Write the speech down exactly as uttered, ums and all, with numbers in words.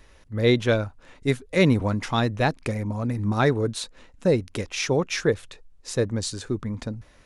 "Major, if anyone tried that game on in my woods, they'd get short shrift," said Missus Hoopington.